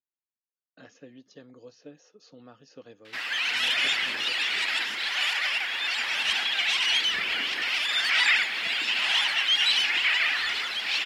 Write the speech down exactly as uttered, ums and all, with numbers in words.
À sa huitième grossesse, son mari se révolte et n'accepte son avortement.